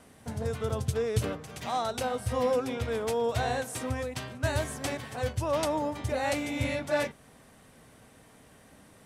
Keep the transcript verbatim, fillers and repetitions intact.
حمد ربنا على ظلم وقسوة ناس بنحبهم جايبك